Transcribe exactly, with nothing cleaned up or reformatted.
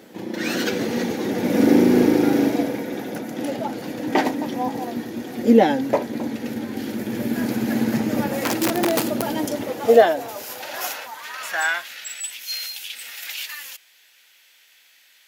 Ilan? Ilan? Isa.